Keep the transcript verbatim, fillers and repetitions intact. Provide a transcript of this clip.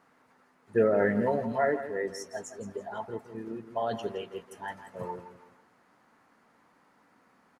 There are no markers as in the amplitude-modulated timecode.